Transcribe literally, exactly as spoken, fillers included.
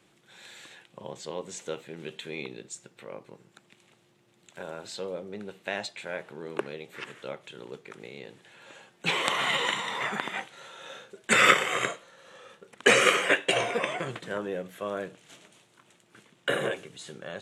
Oh, it's all the stuff in between that's the problem. Uh, so I'm in the fast track room waiting for the doctor to look at me, and tell me I'm fine. Give me some aspirin.